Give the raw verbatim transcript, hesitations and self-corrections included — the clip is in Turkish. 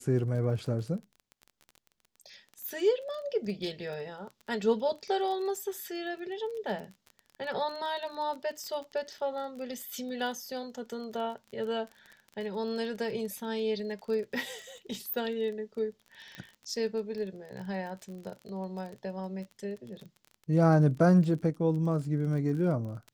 sıyırmaya başlarsın? Sıyırmam gibi geliyor ya. Hani robotlar olmasa sıyırabilirim de. Hani onlarla muhabbet, sohbet falan böyle simülasyon tadında ya da hani onları da insan yerine koyup insan yerine koyup şey yapabilirim yani hayatımda normal devam ettirebilirim. Yani bence pek olmaz gibime geliyor ama.